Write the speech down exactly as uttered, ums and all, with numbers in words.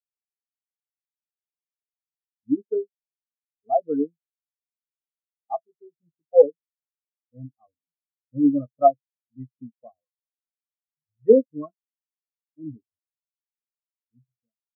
Research, library, application support, and output. And we're going to track these two files. This one and this one.